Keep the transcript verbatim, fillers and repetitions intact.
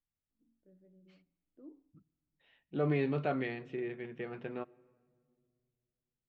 preferiría. ¿Tú? Lo mismo también, sí, definitivamente no.